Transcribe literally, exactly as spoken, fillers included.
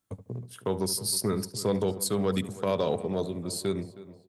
Ich glaube, das ist eine interessante Option, weil die Gefahr da auch immer so ein bisschen